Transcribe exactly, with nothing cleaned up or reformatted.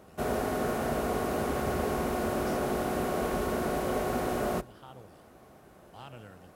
Hot oil. Monitor the